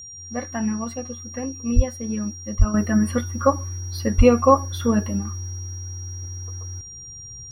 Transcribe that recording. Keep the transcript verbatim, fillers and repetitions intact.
Bertan negoziatu zuten mila seiehun eta hogeita hemezortziko setioko su-etena.